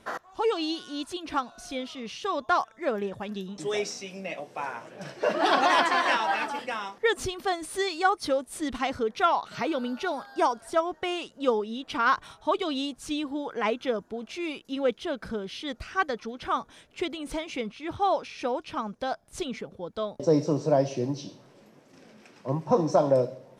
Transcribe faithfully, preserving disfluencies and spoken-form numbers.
侯友宜一进场，先是受到热烈欢迎。追星呢，欧巴，热情粉丝要求自拍合照，还有民众要交杯友谊茶。侯友宜几乎来者不拒，因为这可是他的主场。确定参选之后，首场的竞选活动。这一次是来选举，我们碰上了